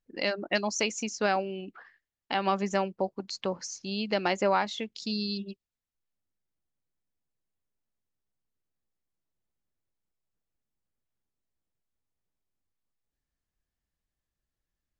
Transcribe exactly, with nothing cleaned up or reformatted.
Eu, eu não sei se isso é um, é uma visão um pouco distorcida, mas eu acho que